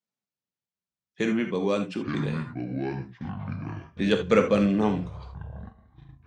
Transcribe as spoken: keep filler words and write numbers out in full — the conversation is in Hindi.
फिर भी भगवान चुप ही रहे। जब प्रपन्नम